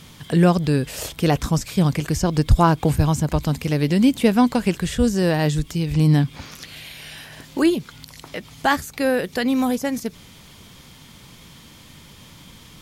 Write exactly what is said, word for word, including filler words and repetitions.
lors de qu'elle a transcrit en quelque sorte de trois conférences importantes qu'elle avait données. Tu avais encore quelque chose à ajouter, Evelyne? Oui, parce que Toni Morrison, c'est